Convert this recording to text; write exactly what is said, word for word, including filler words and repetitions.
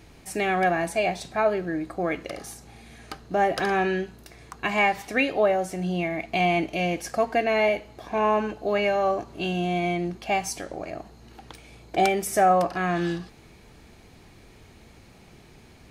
So now I realize, hey, I should probably re-record this. But um, I have three oils in here, and it's coconut, palm oil, and castor oil. And so um,